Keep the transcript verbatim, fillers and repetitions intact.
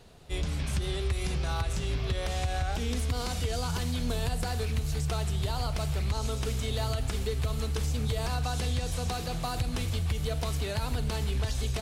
Сильный на земле. Ты смотрела аниме, завернувшись в одеяло, пока мама выделяла тебе комнату в семье. Вода льется водопадом и кипит японский рамен. Анимешник